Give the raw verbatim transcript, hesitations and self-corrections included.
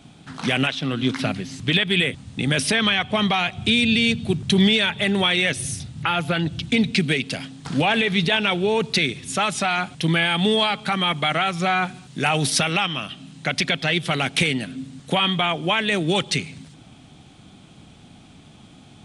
ya National Youth Service. Vile vile nimesema ya kwamba ili kutumia N Y S as an incubator, wale vijana wote sasa tumeamua kama baraza la usalama katika taifa la Kenya kwamba wale wote